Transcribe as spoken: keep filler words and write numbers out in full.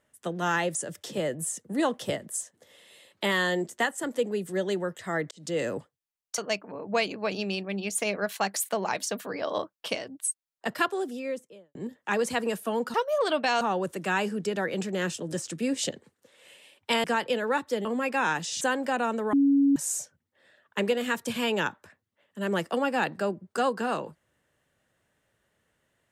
the lives of kids, real kids. And that's something we've really worked hard to do. So like what, what you mean when you say it reflects the lives of real kids? A couple of years in, I was having a phone call, Tell me a little about call with the guy who did our international distribution and got interrupted. Oh my gosh, son got on the wrong bus. I'm going to have to hang up. And I'm like, oh my God, go, go, go.